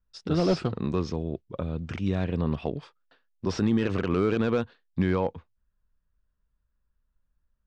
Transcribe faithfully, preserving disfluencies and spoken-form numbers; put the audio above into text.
Dus dat is al even. Dat is al uh, drie jaar en een half. Dat ze niet meer verloren hebben. Nu ja...